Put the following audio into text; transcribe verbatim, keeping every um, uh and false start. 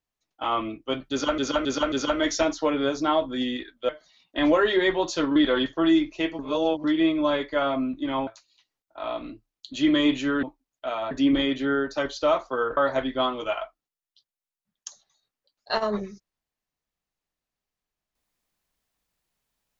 Um, but does that, does, that, does, that, does that make sense what it is now? The, the And what are you able to read? Are you pretty capable of reading, like, um, you know, um, G major, uh, D major type stuff, or, or have you gone with that? Um,